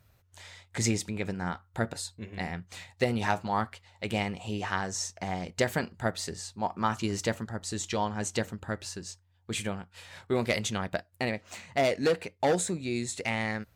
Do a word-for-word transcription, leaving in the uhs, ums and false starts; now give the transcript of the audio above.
because he's been given that purpose. Mm-hmm. Um, then you have Mark, again, he has uh, different purposes. Ma- Matthew has different purposes. John has different purposes, which we don't have. We won't get into now, but anyway. Uh, Luke also used um,